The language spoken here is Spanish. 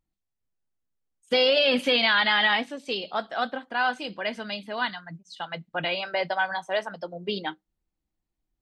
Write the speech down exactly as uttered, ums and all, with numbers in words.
Sí, sí, no, no, no, eso sí, Ot- otros tragos sí, por eso me dice, bueno, me- yo me- por ahí en vez de tomar una cerveza me tomo un vino.